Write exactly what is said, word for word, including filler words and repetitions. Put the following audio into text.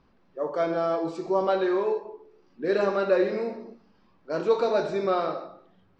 yaukana usiku wa maleo lera hamanda inu garjoka bazima